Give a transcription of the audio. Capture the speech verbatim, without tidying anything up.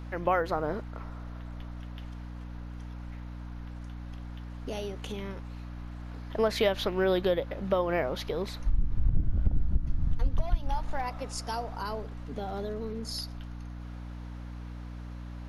And bars on it. Yeah, you can't. Unless you have some really good bow and arrow skills. I'm going up where I could scout out the other ones.